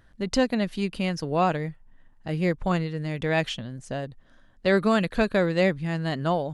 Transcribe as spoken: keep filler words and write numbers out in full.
They took in a few cans of water. I here pointed in their direction and said, "They were going to cook over there behind that knoll."